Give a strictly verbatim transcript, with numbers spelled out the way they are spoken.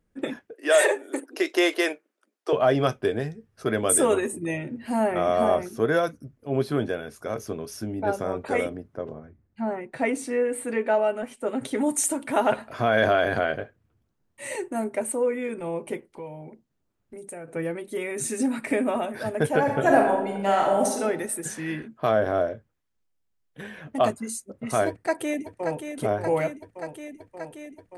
いや、け経験と相まってね、それまでそうの。ですね。はいああ、はい。それは面白いんじゃないですか、そのすみれあの、さんから見た場合。はい、回収する側の人の気持ちとか、はいはいはい。なんかそういうのを結構見ちゃうと、闇金牛島くんは、あの、キャラクターもみんな面白いですし、はいはい。なんかあ、実、実はい。写化系だと結はい。構やっぱ